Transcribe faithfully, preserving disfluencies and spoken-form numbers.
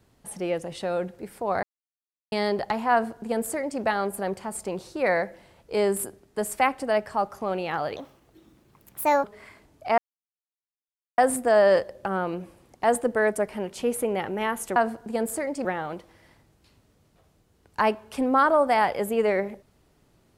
as I showed before. And I have the uncertainty bounds that I'm testing here is this factor that I call coloniality. So as, as, the, um, as the birds are kind of chasing that master of the uncertainty around, I can model that as either